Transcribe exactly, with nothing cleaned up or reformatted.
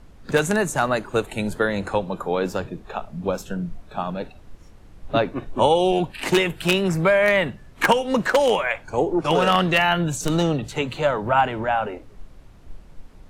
Doesn't it sound like Cliff Kingsbury and Colt McCoy is like a co- Western comic? Like, oh, Cliff Kingsbury and Colt McCoy Colt going on down to the saloon to take care of Roddy Rowdy.